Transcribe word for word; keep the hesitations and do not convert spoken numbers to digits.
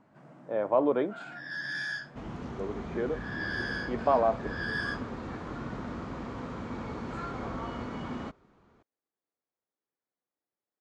é, Valorant, jogo de tiro, e Balatro.